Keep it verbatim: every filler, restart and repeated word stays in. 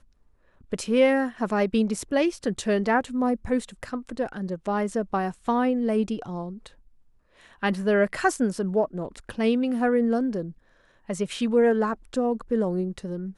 But here have I been displaced and turned out of my post of comforter and adviser by a fine lady aunt, and there are cousins and what not claiming her in London, as if she were a lapdog belonging to them.